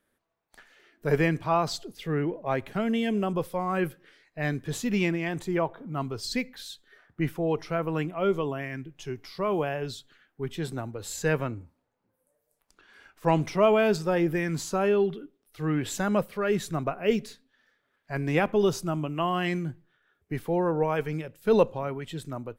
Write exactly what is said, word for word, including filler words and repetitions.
They then passed through Iconium, number five, and Pisidian Antioch, number six, before travelling overland to Troas, which is number seven. From Troas, they then sailed through Samothrace, number eight, and Neapolis, number nine, before arriving at Philippi, which is number